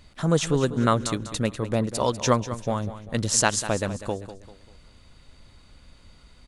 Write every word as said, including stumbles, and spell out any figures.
How much will it amount to, to make your bandits all drunk with wine, and to satisfy them with gold?